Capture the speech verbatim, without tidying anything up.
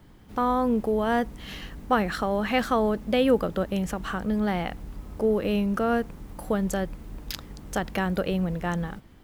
ต้องกูว่าปล่อยเขาให้เขาได้อยู่กับตัวเองสักพักนึงแหละกูเองก็ควรจะจัดการตัวเองเหมือนกันอะ